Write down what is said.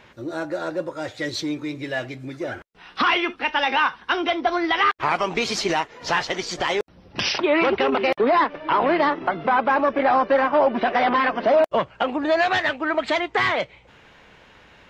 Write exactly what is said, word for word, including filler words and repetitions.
Ang aga-aga baka siyansihin ko yung gilagid mo dyan. Hayop ka talaga! Ang ganda mong lalaki! Habang busy sila, sasalisi tayo. Huwag kang mag- Kuya, ako rin ha. Pagbaba mo, pina-opera ko, ubus ang kayamanan ko sa'yo. Oh, ang gulo na naman, ang gulo magsalita eh.